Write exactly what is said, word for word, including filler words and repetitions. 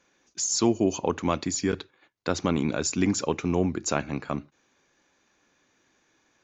ist so hochautomatisiert, dass man ihn als linksautonom bezeichnen kann.